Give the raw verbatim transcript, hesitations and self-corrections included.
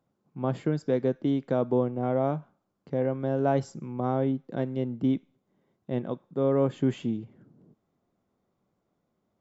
Mushroom Spaghetti Carbonara Caramelized Maui Onion Dip and Ootoro Sushi